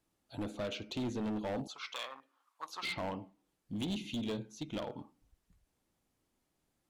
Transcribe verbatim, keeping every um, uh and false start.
eine falsche These in den Raum zu stellen und zu schauen, wie viele sie glauben.